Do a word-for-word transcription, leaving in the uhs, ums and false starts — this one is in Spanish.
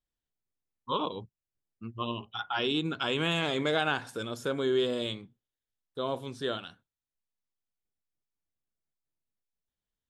Oh, no, a- ahí, ahí me, ahí me ganaste, no sé muy bien cómo funciona.